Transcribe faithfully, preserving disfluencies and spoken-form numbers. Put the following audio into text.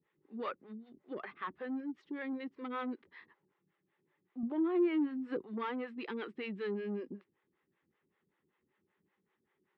what what happens during this month? Why is why is the art season